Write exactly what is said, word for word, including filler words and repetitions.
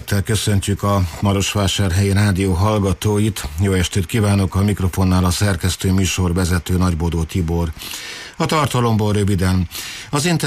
Köszöntjük a Marosvásárhelyi Rádió hallgatóit. Jó estét kívánok, a mikrofonnál a szerkesztő, műsorvezető Nagybodó Tibor. A tartalomból röviden. Az